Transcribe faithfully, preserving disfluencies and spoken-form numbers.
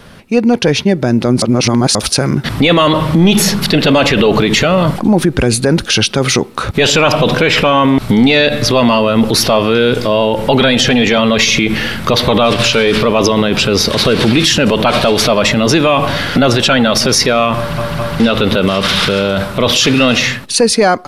jednocześnie będąc masowcem. Nie mam nic w tym temacie do ukrycia, mówi prezydent Krzysztof Żuk. Jeszcze raz podkreślam, nie złamałem ustawy o ograniczeniu działalności gospodarczej prowadzonej przez osoby publiczne, bo tak ta ustawa się nazywa. Nadzwyczajna sesja na ten temat rozstrzygnąć. Sesja